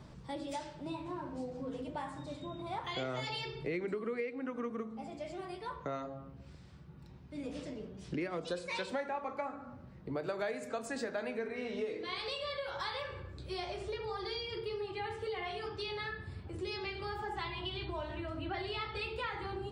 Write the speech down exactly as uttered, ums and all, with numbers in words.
हर्षिता ने ना वो घोड़े के पास से चश्मा उठाया। एक मिनट रुक रुक एक मिनट रुक रुक रुक ऐसे चश्मा देखा। हाँ फिर लेके चली गई। लिया और चश्मा ही था पक्का। मतलब गाइस कब से शैतानी कर रही है ये? मैं नहीं कर रही हूँ। अरे इसलिए बोल रही हूँ कि मीडिया की लड़ाई होती है ना, इसलिए मेरे को फंसाने के लिए बोल रही होगी। भले आप देख के आ जाओ।